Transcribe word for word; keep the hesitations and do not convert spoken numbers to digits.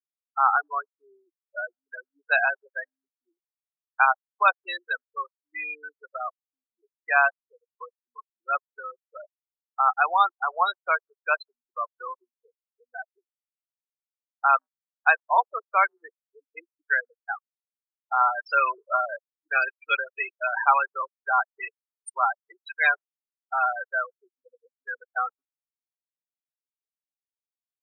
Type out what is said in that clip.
uh, I'm going to uh, you know use that as a venue to ask questions and post news about previous guests and of course the new episodes. But uh, I want I want to start discussions about building things in that business. Um, I've also started an Instagram account. Uh, so uh, you know if you go to uh, how I built dot it slash Instagram, uh, that will take you to the Instagram account.